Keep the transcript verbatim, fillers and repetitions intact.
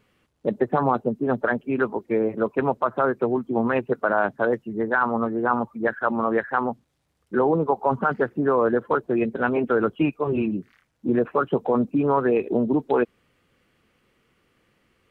empezamos a sentirnos tranquilos porque lo que hemos pasado estos últimos meses para saber si llegamos, no llegamos, si viajamos, no viajamos, lo único constante ha sido el esfuerzo y entrenamiento de los chicos y, y el esfuerzo continuo de un grupo de